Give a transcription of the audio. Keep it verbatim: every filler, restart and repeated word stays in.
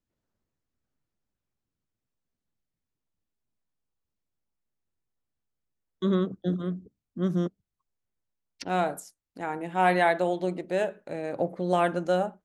Hı hı. Hı hı. Hı hı. Evet, yani her yerde olduğu gibi, eee, okullarda da